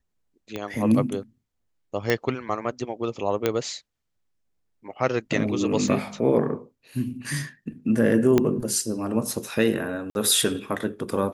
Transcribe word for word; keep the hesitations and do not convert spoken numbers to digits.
يا نهار فاهمني؟ ابيض. طب هي كل المعلومات دي موجودة في العربية بس؟ محرك يعني جزء ده بسيط؟ حوار. ده يا دوبك بس معلومات سطحية، يعني ما درستش المحرك بطريقة